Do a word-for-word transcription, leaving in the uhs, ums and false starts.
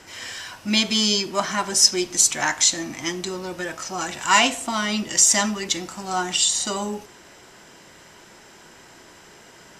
Maybe we'll have a sweet distraction and do a little bit of collage. I find assemblage and collage so